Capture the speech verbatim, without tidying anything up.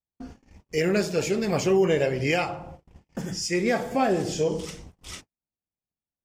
en una situación de mayor vulnerabilidad. Sería falso